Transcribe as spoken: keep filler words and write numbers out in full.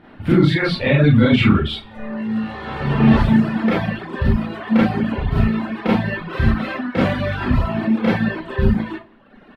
enthusiasts and adventurers.